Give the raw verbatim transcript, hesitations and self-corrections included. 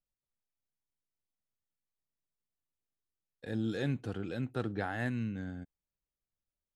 الانتر الانتر جعان.